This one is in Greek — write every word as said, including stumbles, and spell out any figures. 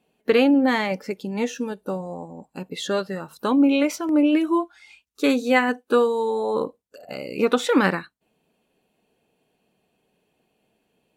Πριν ξεκινήσουμε το επεισόδιο αυτό, μιλήσαμε λίγο και για το, για το σήμερα.